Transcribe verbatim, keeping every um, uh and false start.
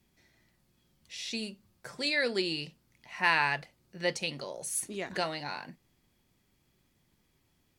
She clearly had the tingles yeah. going on.